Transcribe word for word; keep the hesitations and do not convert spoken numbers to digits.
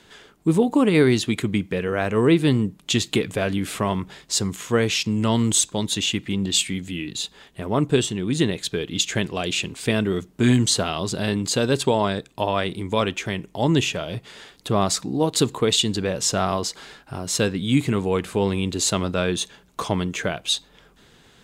We've all got areas we could be better at, or even just get value from some fresh, non-sponsorship industry views. Now, one person who is an expert is Trent Lation, founder of Boom Sales, and so that's why I invited Trent on the show to ask lots of questions about sales uh, so that you can avoid falling into some of those common traps.